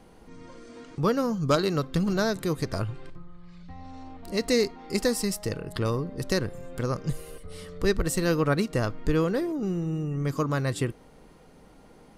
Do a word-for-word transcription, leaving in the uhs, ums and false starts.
Bueno, vale, no tengo nada que objetar. Este, esta es Esther, Cloud. Esther, perdón. Puede parecer algo rarita, pero no hay un mejor manager